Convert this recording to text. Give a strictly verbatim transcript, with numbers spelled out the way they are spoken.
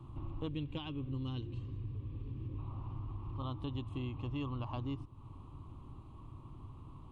ابن كعب بن مالك. طبعا تجد في كثير من الأحاديث